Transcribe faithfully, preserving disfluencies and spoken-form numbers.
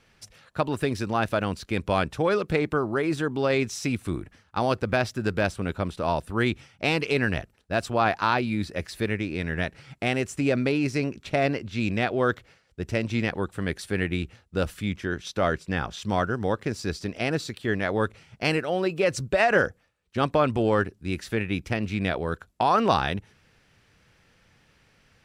A couple of things in life I don't skimp on. Toilet paper, razor blades, seafood. I want the best of the best when it comes to all three. And internet. That's why I use Xfinity Internet. And it's the amazing ten G network. The ten G network from Xfinity, the future starts now. Smarter, more consistent, and a secure network. And it only gets better. Jump on board the Xfinity ten G network online.